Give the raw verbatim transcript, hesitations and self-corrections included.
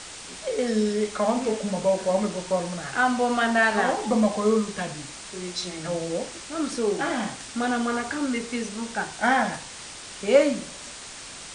Eh, quand on come about for me before na. Ambo mandala. Oh, bamako yo lutabi. Oh, I'm so. Ah, mana mana come the Facebook. Ah. Hey.